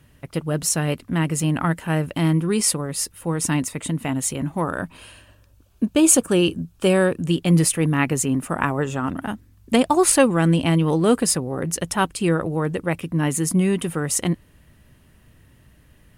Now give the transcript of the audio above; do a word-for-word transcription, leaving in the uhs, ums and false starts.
website, magazine, archive, and resource for science fiction, fantasy, and horror. Basically, they're the industry magazine for our genre. They also run the annual Locus Awards, a top-tier award that recognizes new, diverse, and